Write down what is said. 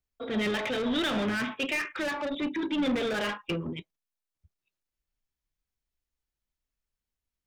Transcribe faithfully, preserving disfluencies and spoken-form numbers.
nella clausura monastica con la consuetudine dell'orazione.